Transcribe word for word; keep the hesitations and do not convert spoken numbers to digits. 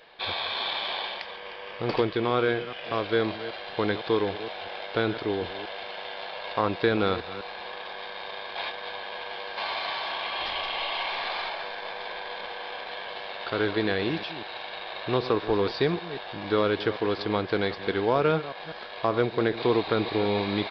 În continuare avem conectorul pentru antenă care vine aici. Nu o să-l folosim, deoarece folosim antena exterioară. Avem conectorul pentru